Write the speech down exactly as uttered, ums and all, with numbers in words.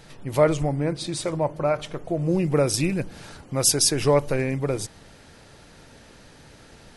em vários momentos. Isso era uma prática comum em Brasília, na C C J em Brasília.